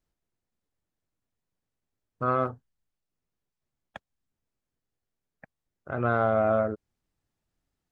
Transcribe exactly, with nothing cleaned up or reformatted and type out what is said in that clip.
اه. انا